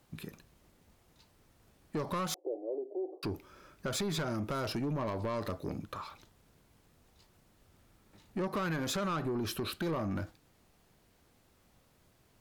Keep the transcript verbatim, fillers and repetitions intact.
joka oli kutsu ja sisään pääsy Jumalan valtakuntaan. Jokainen sananjulistustilanne